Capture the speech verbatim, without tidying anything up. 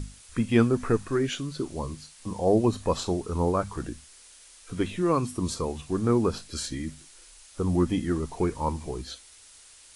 began their preparations at once, and all was bustle and alacrity, for the Hurons themselves were no less deceived than were the Iroquois envoys.